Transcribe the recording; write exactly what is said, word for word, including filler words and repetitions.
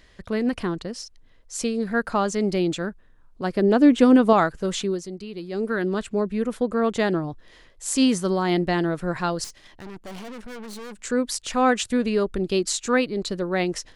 exclaimed the Countess, seeing her cause in danger. Like another Joan of Arc, though she was indeed a younger and much more beautiful girl general, seized the lion banner of her house, and at the head of her reserve troops charged through the open gate straight into the ranks